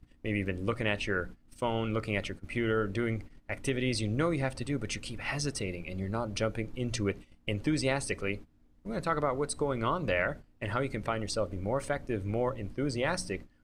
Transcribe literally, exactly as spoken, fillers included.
maybe even looking at your phone, looking at your computer, doing activities you know you have to do, but you keep hesitating and you're not jumping into it enthusiastically. We're going to talk about what's going on there and how you can find yourself being more effective, more enthusiastic